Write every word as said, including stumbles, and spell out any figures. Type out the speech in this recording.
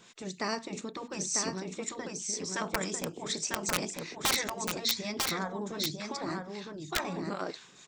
就是大家最初都会喜欢最初会角色或者一些故事情节，但是如果说时间长了，如果说时间长了，换了一个。